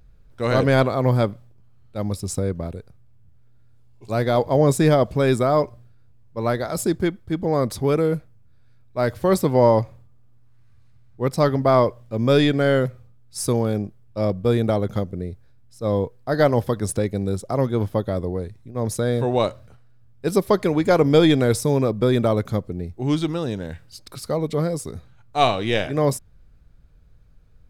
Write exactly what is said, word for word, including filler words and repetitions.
Go ahead. I mean, I don't, I don't have that much to say about it. Like, I, I want to see how it plays out. But, like, I see pe- people on Twitter. Like, first of all, we're talking about a millionaire suing a billion dollar company. So I got no fucking stake in this. I don't give a fuck either way. You know what I'm saying? For what? It's a fucking, we got a millionaire suing a billion dollar company. Well, who's a millionaire? Scarlett Johansson. Oh, yeah. You know what I'm saying?